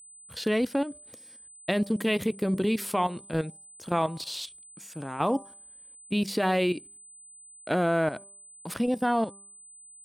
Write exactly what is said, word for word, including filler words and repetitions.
geschreven. En toen kreeg ik een brief van een trans vrouw. Die zei... Uh, of ging het nou...